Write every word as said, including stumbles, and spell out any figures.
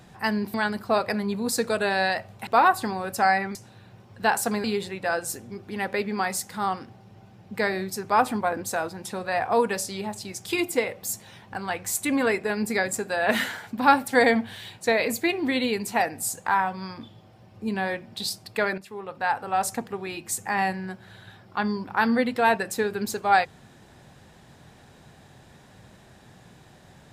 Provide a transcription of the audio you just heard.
and around the clock, and then you've also got a bathroom all the time. That's something that usually does. You know, baby mice can't go to the bathroom by themselves until they're older, so you have to use Q-tips and like stimulate them to go to the bathroom. So it's been really intense, um, you know, just going through all of that the last couple of weeks, and I'm, I'm really glad that two of them survived.